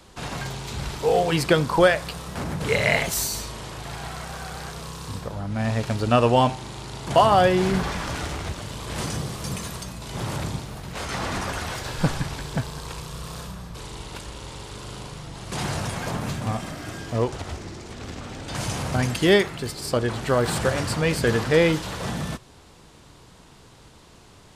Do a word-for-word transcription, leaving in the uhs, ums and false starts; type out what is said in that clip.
Oh, he's gone quick. Yes. Got around there. Here comes another one. Bye. uh, oh. Thank you. Just decided to drive straight into me, so did he.